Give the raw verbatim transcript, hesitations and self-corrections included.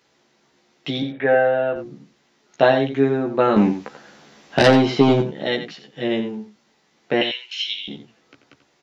Tiger Tigerbalm Hygin X and Pansy